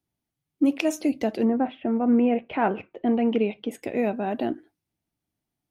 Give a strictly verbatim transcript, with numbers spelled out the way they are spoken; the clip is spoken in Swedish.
Niklas tyckte att universum var mer kallt än den grekiska övärlden.